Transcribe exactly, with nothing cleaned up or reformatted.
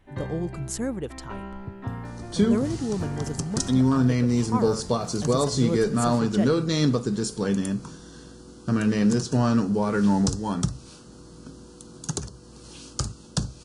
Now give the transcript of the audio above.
the old conservative type. Two. The learned woman was as much and you want to name these in both spots as well, so you get not only the node name, but the display name. I'm going to name this one Water Normal one.